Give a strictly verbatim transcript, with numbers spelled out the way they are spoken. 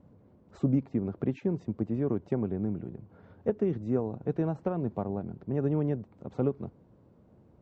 субъективных причин симпатизируют тем или иным людям. Это их дело, это иностранный парламент. Мне до него нет абсолютно